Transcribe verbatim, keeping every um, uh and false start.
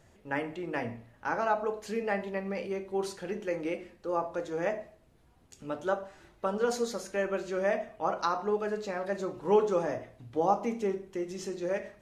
Ninety nine. अगर आप लोग थ्री नाइन्टी नाइन में ये कोर्स खरीद लेंगे तो आपका जो है मतलब पंद्रह सौ सब्सक्राइबर जो है और आप लोगों का जो चैनल का जो ग्रोथ जो है बहुत ही ते, तेजी से जो है